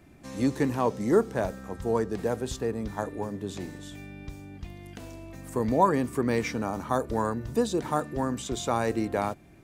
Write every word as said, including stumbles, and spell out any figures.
you can help your pet avoid the devastating heartworm disease. For more information on heartworm, visit heartworm society dot org.